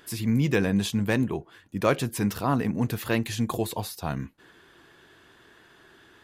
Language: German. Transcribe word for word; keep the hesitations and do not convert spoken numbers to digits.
sich im niederländischen Venlo, die deutsche Zentrale im unterfränkischen Großostheim.